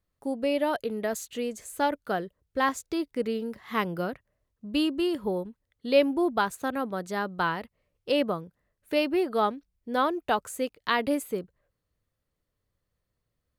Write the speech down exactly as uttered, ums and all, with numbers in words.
Kuber industries circle plastic ring hanger, BB home ଲେମ୍ବୁ ବାସନମଜା ବାର୍ ଏବଂ ଫେଭିଗମ୍ ନନ୍ ଟକ୍ସିକ୍ ଆଢେସିଭ୍